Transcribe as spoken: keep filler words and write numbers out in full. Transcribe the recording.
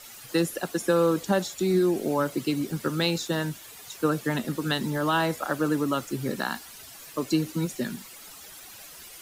this episode touched you or if it gave you information you feel like you're going to implement in your life. I really would love to hear that. Hope to hear from you soon.